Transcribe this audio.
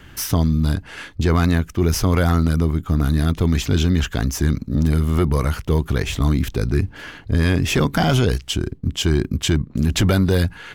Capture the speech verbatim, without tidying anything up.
sonne działania, które są realne do wykonania, to myślę, że mieszkańcy w wyborach to określą i wtedy się okaże, czy, czy, czy, czy będę